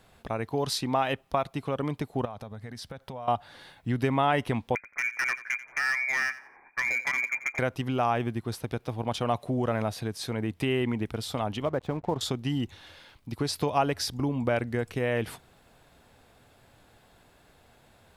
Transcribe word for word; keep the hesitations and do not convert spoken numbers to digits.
comprare corsi, ma è particolarmente curata perché rispetto a Udemy, che è un po' Creative Live di questa piattaforma, c'è una cura nella selezione dei temi, dei personaggi. Vabbè, c'è un corso di, di questo Alex Blumberg che è il